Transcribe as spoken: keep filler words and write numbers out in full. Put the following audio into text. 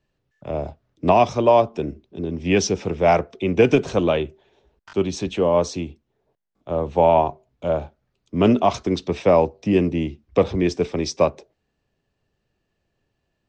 uh, nagelaat en, en in wese verwerp, en dit het gelei tot die situasie uh, waar 'n uh, minagtingsbevel teen die burgemeester van die stad